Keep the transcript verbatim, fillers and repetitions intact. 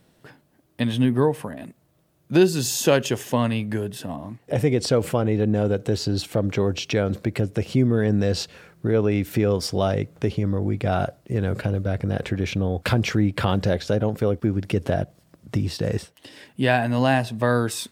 and his new girlfriend. This is such a funny, good song. I think it's so funny to know that this is from George Jones, because the humor in this really feels like the humor we got, you know, kind of back in that traditional country context. I don't feel like we would get that these days. Yeah, and the last verse,